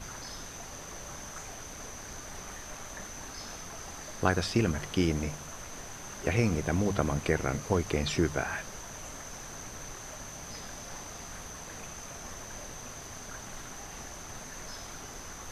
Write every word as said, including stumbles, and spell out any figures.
Laita silmät kiinni ja hengitä muutaman kerran oikein syvään.